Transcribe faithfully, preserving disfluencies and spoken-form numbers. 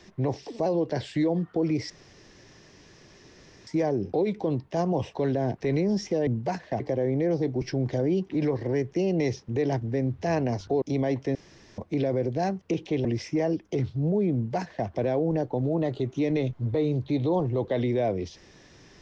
nos fa dotación policial. Hoy contamos con la tenencia baja de Carabineros de Puchuncaví y los retenes de Las Ventanas y Maite. Y la verdad es que la policial es muy baja para una comuna que tiene veintidós localidades.